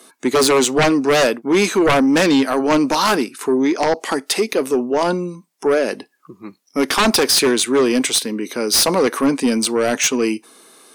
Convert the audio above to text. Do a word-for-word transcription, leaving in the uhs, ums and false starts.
Because there is one bread, we who are many are one body, for we all partake of the one bread. Mm-hmm. The context here is really interesting because some of the Corinthians were actually